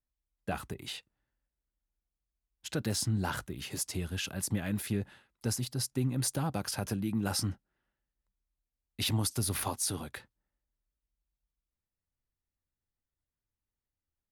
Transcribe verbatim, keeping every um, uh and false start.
dachte ich. Stattdessen lachte ich hysterisch, als mir einfiel, dass ich das Ding im Starbucks hatte liegen lassen. Ich musste sofort zurück.